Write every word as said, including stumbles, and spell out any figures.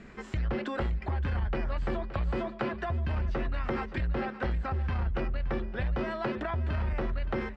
Cintura quadrada, na soca, socada forte na rabeta da safada. Leva ela pra praia.